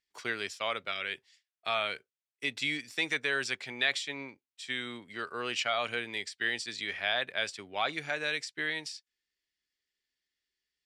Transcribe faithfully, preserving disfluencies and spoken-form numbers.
clearly thought about it. Uh, it. Do you think that there is a connection to your early childhood and the experiences you had as to why you had that experience?